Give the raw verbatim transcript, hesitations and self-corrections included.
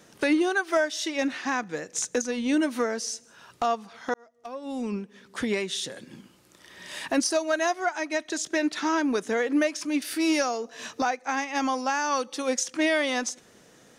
The universe she inhabits is a universe of her own creation. And so whenever I get to spend time with her, it makes me feel like I am allowed to experience